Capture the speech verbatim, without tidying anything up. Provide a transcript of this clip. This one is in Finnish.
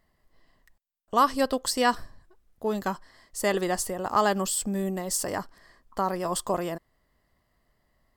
lahjoituksia, kuinka selvitä siellä alennusmyynneissä ja tarjouskorien.